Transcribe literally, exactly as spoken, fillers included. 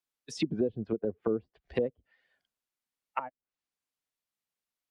two positions with their first pick. I